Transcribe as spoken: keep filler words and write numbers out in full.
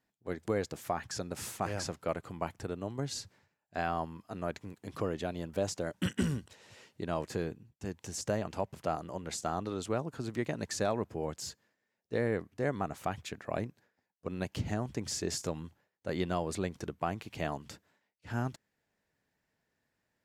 Where, where's the facts? And the facts yeah. have got to come back to the numbers. Um, and I'd encourage any investor, you know, to, to to stay on top of that and understand it as well. Because if you're getting Excel reports, they're they're manufactured, right? But an accounting system that you know is linked to the bank account can't